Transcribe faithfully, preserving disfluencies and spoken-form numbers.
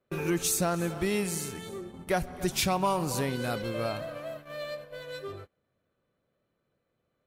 Rüksəni biz qətti kaman Zeynəbivə.